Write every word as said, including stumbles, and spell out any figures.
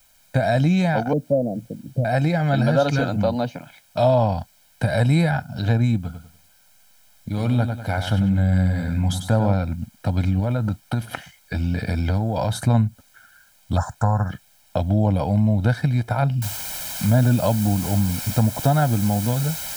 تقاليع. موجود فعلا في تقاليع ملهاش المدارس لازمة. الانترناشونال. اه تقاليع غريبة. يقول لك عشان آه، المستوى. طب الولد الطفل اللي, اللي هو اصلا لا اختار ابوه ولا امه وداخل يتعلم، مال الاب والام؟ انت مقتنع بالموضوع ده؟